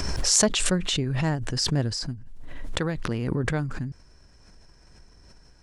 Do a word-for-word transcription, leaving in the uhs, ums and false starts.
Such virtue had this medicine. Directly it were drunken,